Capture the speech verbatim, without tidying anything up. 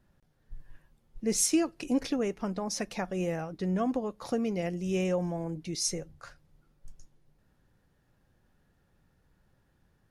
Le cirque incluait pendant sa carrière de nombreux criminels liés au monde du cirque.